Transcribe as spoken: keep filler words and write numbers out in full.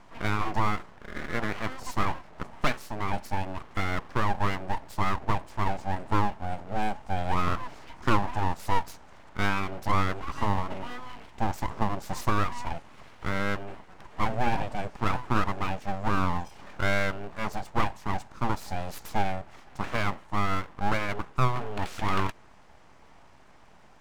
and uh, it, it's a fascinating uh, program that uh, Welsh Wales and Goldman with the uh, Phil Dorset and um, Horn, Dorset Horn Society. Um, I really do play quite a major role um, as it's Welsh Wales policies to, to have uh, men on the show.